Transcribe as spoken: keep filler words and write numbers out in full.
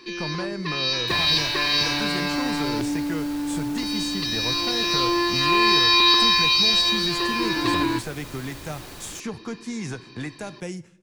quand même euh, pas rien. La deuxième chose, euh, c'est que ce déficit des retraites, euh, il est euh, complètement sous-estimé, puisque vous savez que l'État surcotise, l'État paye